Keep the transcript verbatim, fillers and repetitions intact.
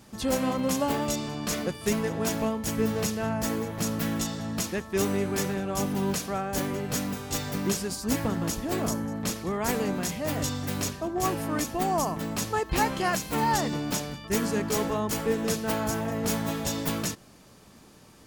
Turn on the light, the thing that went bump in the night, that filled me with an awful fright, is asleep on my pillow, where I lay my head. A warm furry ball, my pet cat Fred. Things that go bump in the night.